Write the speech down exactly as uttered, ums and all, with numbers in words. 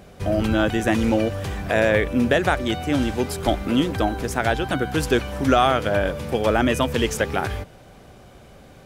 On a des animaux, euh, une belle variété au niveau du contenu, donc ça rajoute un peu plus de couleur euh, pour la maison Félix Leclerc.